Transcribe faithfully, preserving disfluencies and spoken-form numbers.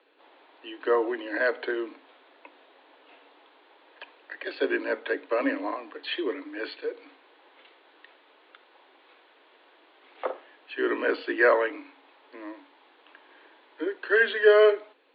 You go when you have to. I guess I didn't have to take Bunny along, but she would have missed it. She would have missed the yelling, you know, crazy guy.